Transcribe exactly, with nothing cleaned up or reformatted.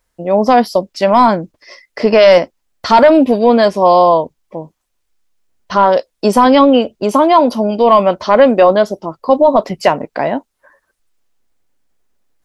용서할 수 없지만, 그게 다른 부분에서 뭐, 다 이상형이, 이상형 정도라면 다른 면에서 다 커버가 되지 않을까요?